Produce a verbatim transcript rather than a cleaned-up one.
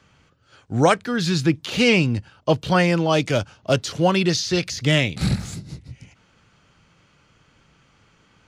Rutgers is the king of playing like a, a twenty to six game.